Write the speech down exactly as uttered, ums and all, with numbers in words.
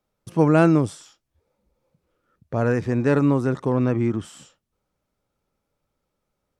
poblanos para defendernos del coronavirus.